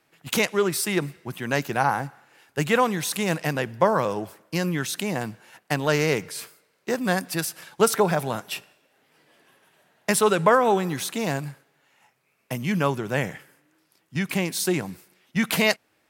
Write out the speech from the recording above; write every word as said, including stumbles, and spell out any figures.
You can't really see them with your naked eye. They get on your skin and they burrow in your skin and lay eggs. Isn't that just, let's go have lunch. And so they burrow in your skin and you know they're there. You can't see them. You can't